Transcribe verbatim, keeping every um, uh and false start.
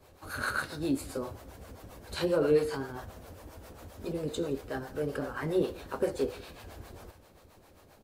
그게 있어. 자기가 왜 사나 이런 게 좀 있다. 그러니까 많이 아까 이제